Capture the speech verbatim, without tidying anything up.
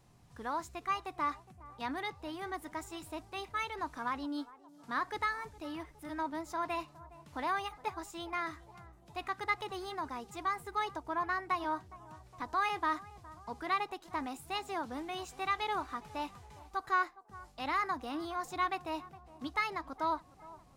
苦労して書いてた ヤムル っていう難しい設定ファイルの代わりにマークダウンっていう普通の文章でこれをやってほしいなって書くだけでいいのが一番すごいところなんだよ。例えば送られてきたメッセージを分類してラベルを貼ってとかエラーの原因を調べてみたいなことを